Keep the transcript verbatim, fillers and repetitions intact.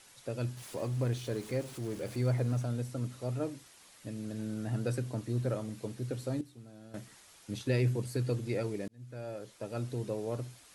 اشتغل في اكبر الشركات، ويبقى في واحد مثلا لسه متخرج من من هندسة كمبيوتر او من كمبيوتر ساينس، وما مش لاقي فرصتك دي قوي، لان انت اشتغلت ودورت